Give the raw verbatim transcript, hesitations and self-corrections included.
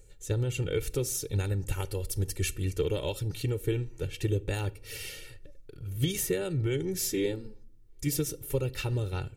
Sie haben ja schon öfters in einem Tatort mitgespielt oder auch im Kinofilm Der Stille Berg. Wie sehr mögen Sie dieses vor der Kamera